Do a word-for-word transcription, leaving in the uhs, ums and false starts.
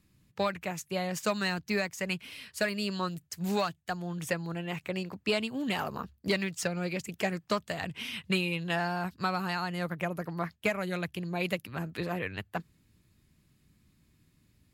podcastia ja somea työkseni. Se oli niin monta vuotta mun semmoinen ehkä niin kuin pieni unelma. Ja nyt se on oikeasti käynyt toteen. Niin äh, mä vähän aina joka kerta, kun mä kerron jollekin, niin mä itsekin vähän pysähdyn, että